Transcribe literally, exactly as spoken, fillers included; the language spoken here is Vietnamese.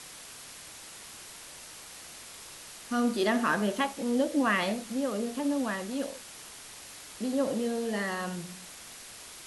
Không, chị đang hỏi về khách nước ngoài ấy. Ví dụ như khách nước ngoài, ví dụ ví dụ như là